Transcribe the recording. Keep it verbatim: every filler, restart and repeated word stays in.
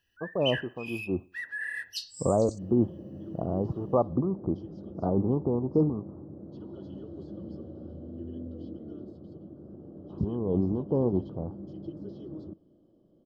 Não conhece o som de V. Lá é B. Aí se você falar brinquedo, aí eles entendem que é link. Sim, eles entendem, cara.